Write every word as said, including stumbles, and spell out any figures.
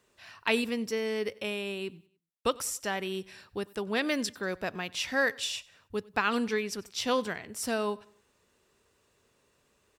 I even did a book study with the women's group at my church with boundaries with children. So